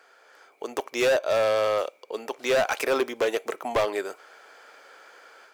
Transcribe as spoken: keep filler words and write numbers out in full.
untuk dia uh, untuk dia akhirnya lebih banyak berkembang gitu.